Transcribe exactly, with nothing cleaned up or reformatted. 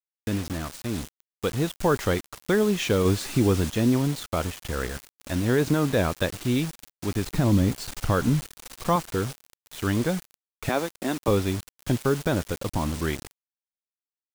than is now seen, but his portrait clearly shows he was a genuine Scottish Terrier, and there is no doubt that he, with his kennelmates Tartan, Crofter, Syringa, Cavac, and Posey, conferred benefit upon the breed.